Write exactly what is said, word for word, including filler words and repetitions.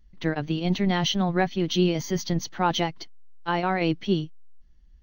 Director of the International Refugee Assistance Project, I R A P,